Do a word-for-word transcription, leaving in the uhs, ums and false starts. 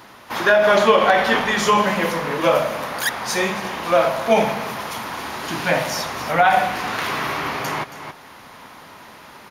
So that, because look, I keep these open here for me. Look. See? Look. Boom. Two pants. Alright?